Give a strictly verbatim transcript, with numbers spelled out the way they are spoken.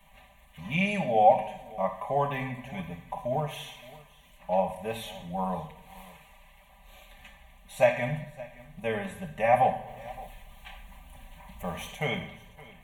Ye walked according to the course of this world. Second, there is the devil. Verse two.